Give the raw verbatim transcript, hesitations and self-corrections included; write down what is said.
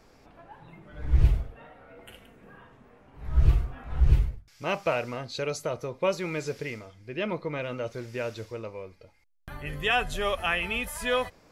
Ma a Parma c'ero stato quasi un mese prima. Vediamo com'era andato il viaggio quella volta. Il viaggio ha inizio